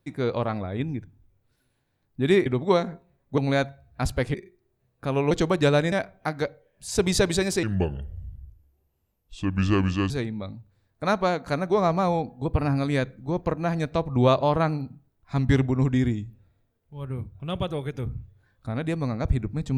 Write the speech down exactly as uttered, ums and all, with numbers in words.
ke orang lain gitu. Jadi hidup gue, gue ngeliat aspek kalau lo coba jalaninnya agak sebisa-bisanya seimbang. Sebisa-bisa seimbang. Kenapa? Karena gue nggak mau. Gue pernah ngeliat, gue pernah nyetop dua orang hampir bunuh diri. Waduh, kenapa tuh waktu itu? Karena dia menganggap hidupnya cuma